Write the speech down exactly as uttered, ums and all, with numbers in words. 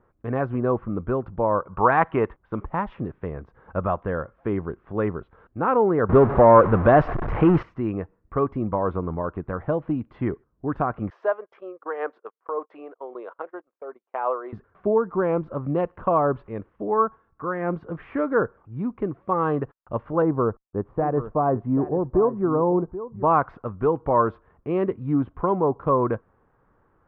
And as we know from the Built Bar bracket, some passionate fans about their favorite flavors. Not only are Built Bar the best tasting protein bars on the market, they're healthy too. We're talking seventeen grams of protein, only one hundred thirty calories, four grams of net carbs, and four grams of sugar. You can find a flavor that satisfies you or build your own box of Built Bars and use promo code